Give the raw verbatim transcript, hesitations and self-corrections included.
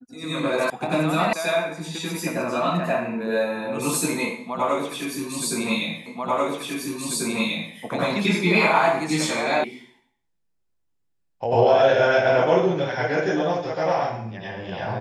فكان زمان سعر كيس الشيبسي كان زمان كان بنص جنيه، مرة جبت شيبسي بنص جنيه، مرة جبت شيبسي بنص جنيه، وكان كيس كبير عادي، كيس شغال. هو انا برضو من الحاجات اللي انا افتكرها عن يعني عن